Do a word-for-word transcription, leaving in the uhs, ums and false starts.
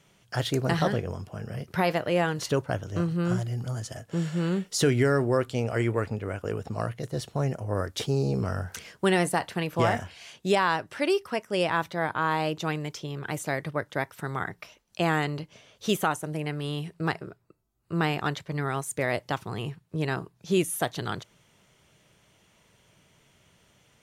Actually, it went uh-huh. public at one point, right? Privately owned. Still privately owned. Mm-hmm. Oh, I didn't realize that. Mm-hmm. So you're working, are you working directly with Mark at this point or a team or? When I was at twenty-four? Yeah. Yeah. Pretty quickly after I joined the team, I started to work direct for Mark. And he saw something in me. My my entrepreneurial spirit, definitely. You know, he's such an entrepreneur.